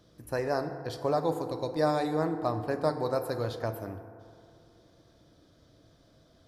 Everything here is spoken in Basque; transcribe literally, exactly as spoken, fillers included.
Zitzaidan eskolako fotokopiagailuan panfletoak botatzeko eskatzen.